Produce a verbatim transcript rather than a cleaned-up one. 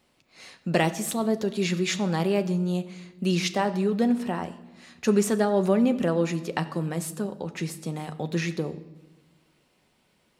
V Bratislave totiž vyšlo nariadenie Die Stadt judenfrei, čo by sa dalo voľne preložiť ako mesto očistené od Židov.